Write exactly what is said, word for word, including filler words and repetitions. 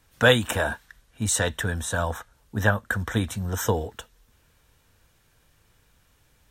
Baker, he said to himself, without completing the thought.